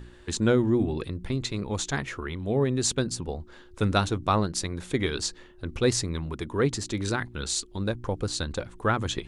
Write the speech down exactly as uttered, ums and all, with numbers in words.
There is no rule in painting or statuary more indispensable than that of balancing the figures and placing them with the greatest exactness on their proper center of gravity.